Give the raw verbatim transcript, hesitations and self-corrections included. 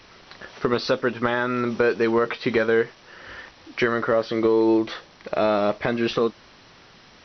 from a separate man, but they work together. German Cross and Gold, uh, Panzersoldat.